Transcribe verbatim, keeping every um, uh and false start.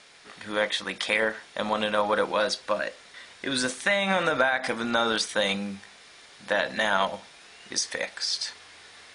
who actually care and want to know what it was, but it was a thing on the back of another thing that now is fixed.